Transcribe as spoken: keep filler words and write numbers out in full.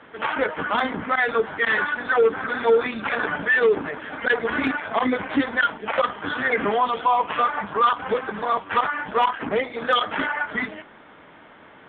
I ain't playing no games. You know it's M O E in the building. Play with me, I'ma kidnap the fucking shit. On a motherfucking block with the motherfucking block. Hanging up,